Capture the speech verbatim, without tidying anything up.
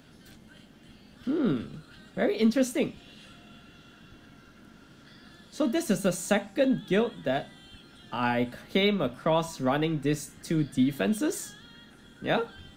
Hmm, very interesting. So this is the second guild that I came across running these two defenses. Yeah,